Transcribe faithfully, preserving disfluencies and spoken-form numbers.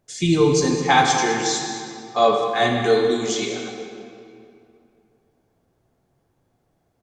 fields and pastures of Andalusia.